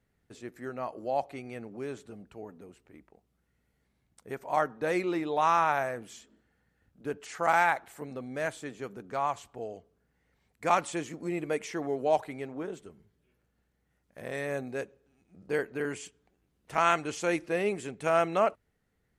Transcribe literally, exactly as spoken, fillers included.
if you're not walking in wisdom toward those people. If our daily lives detract from the message of the gospel, God says we need to make sure we're walking in wisdom. And that there, there's time to say things and time not.